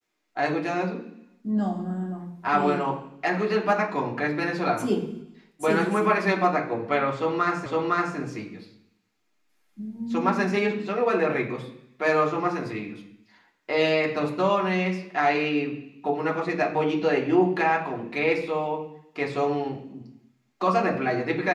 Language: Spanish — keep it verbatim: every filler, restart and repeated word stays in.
¿Has escuchado eso? No, no, no, no. Ah, ¿Qué? bueno, ¿has escuchado el patacón, que es venezolano? Sí, sí, Bueno, es sí, muy sí. parecido al patacón, pero son más, son más sencillos. Son más Mm, sencillos, son igual de ricos, pero son más sencillos. Eh, tostones, hay como una cosita, bollito de yuca con queso, que son cosas de playa, típicas